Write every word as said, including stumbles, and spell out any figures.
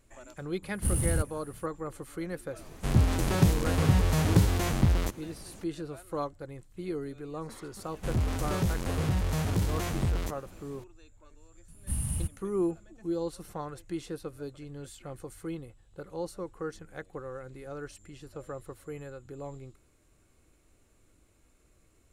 And we can't forget about the frographer phrenifestis. It is a species of frog that in theory belongs to the south-central part of Ecuador and the northeastern part of Peru. In Peru, we also found a species of the genus Ramphophrene that also occurs in Ecuador and the other species of Ramphophrene that belong in